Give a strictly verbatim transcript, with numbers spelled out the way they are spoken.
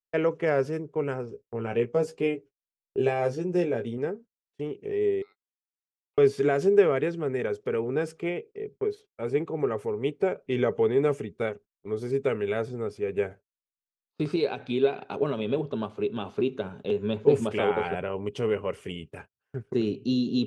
lo que hacen con las con la arepa es que la hacen de la harina, ¿sí? Eh, pues la hacen de varias maneras, pero una es que, eh, pues hacen como la formita y la ponen a fritar. No sé si también la hacen así allá. Sí, sí, aquí la, ah, bueno, a mí me gusta más, fri- más frita, es, me- es Uf, más sabrosa. claro, mucho mejor frita. Sí, y, y